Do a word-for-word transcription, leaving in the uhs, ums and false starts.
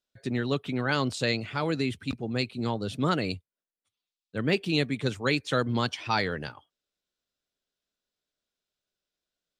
and you're looking around saying, how are these people making all this money? They're making it because rates are much higher now.